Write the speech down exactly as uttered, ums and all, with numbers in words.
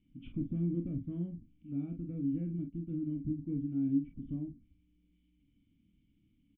Discussão e votação da ata da vigésima quinta reunião pública ordinária em discussão.